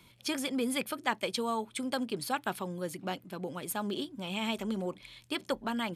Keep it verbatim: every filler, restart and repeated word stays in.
Trước diễn biến dịch phức tạp tại châu Âu, Trung tâm Kiểm soát và Phòng ngừa Dịch bệnh và Bộ Ngoại giao Mỹ ngày hai mươi hai tháng mười một tiếp tục ban hành